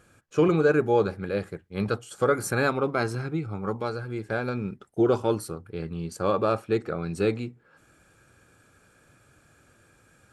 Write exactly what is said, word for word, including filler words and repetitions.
شغل مدرب واضح من الاخر. يعني انت تتفرج السنه دي على مربع ذهبي، هو مربع ذهبي فعلا كوره خالصه، يعني سواء بقى فليك او انزاجي.